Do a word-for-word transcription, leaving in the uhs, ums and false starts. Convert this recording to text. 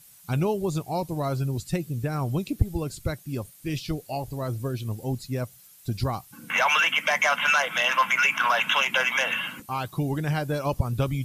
I know it wasn't authorized and it was taken down. When can people expect the official authorized version of O T F to drop? Yeah, I'm going to leak it back out tonight, man. It's going to be leaked in like twenty, thirty minutes. All right, cool. We're going to have that up on W